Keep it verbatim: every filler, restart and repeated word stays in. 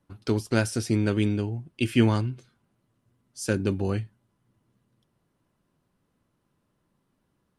those glasses in the window, if you want, said the boy.